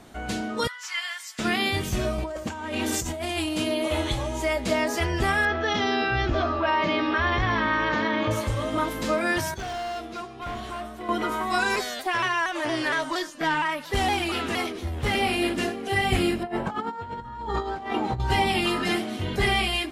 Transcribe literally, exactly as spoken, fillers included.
We're just friends, so what are you saying? Said there's another look right in my eyes. My first love broke my heart for the first time, and I was like, baby, baby, baby, oh, like, baby, baby.